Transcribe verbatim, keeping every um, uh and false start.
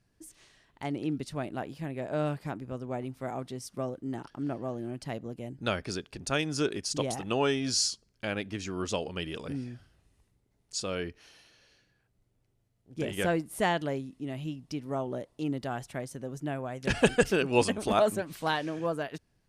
And in between, like, you kind of go, oh, I can't be bothered waiting for it. I'll just roll it. No, I'm not rolling on a table again. No, because it contains it, it stops yeah. the noise, and it gives you a result immediately. Mm. So, yeah, so sadly, you know, he did roll it in a dice tray, so there was no way that it, it wasn't it flat. It wasn't flat, and it was actually